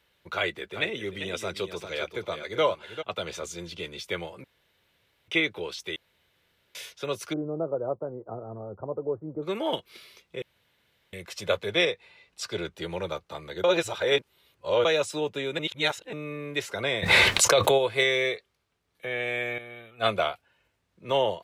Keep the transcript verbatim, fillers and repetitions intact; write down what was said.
書いててね、郵便屋さんちょっととかやってたんだけど、熱海殺人事件にしても稽古をして、その作りの中で熱海ああの蒲田行進曲も、えー、口立てで作るっていうものだったんだけど、今朝早い大場康夫というね、にやせんですかね、塚公平、えー、なんだの